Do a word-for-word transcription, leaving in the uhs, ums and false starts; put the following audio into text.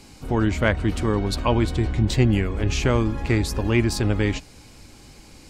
Porter's factory tour was always to continue and showcase the latest innovation.